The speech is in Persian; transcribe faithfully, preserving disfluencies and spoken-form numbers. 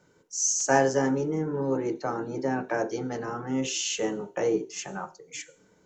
سرزمین موریتانی در قدیم به نام شنقید شناخته میشد.